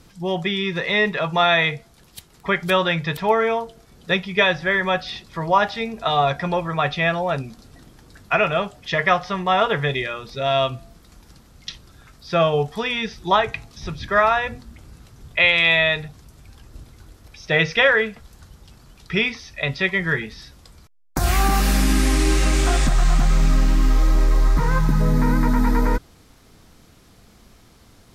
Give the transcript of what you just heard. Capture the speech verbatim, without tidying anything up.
will be the end of my quick building tutorial. Thank you guys very much for watching. Uh, come over to my channel and, I don't know, check out some of my other videos. Um, so please like, subscribe, and stay scary. Peace and chicken grease.